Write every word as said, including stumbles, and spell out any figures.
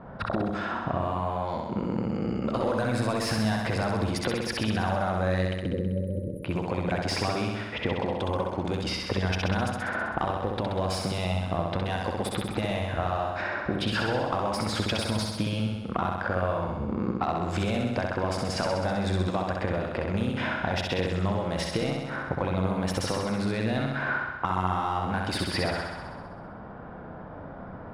Organizovali sa nejaké závody historicky na Orave, v okolí Bratislavy, ešte okolo toho roku dvetisíctrinásť štrnásť, ale potom vlastne to nejako postupne utichlo a vlastne v súčasnosti, ak viem, tak vlastne sa organizujú dva také veľké dny a ešte v Novom Meste, okolí Nového Mesta sa organizuje jeden a na Kysuciach